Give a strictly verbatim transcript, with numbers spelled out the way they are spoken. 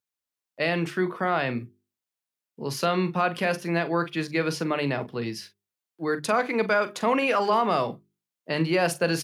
and true crime. Will some podcasting network just give us some money now, please? We're talking about Tony Alamo. And yes, that is